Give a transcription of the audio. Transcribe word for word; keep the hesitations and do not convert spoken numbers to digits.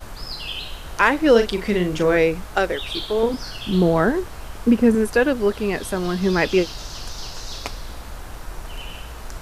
I feel like you could enjoy other people more, because instead of looking at someone who might be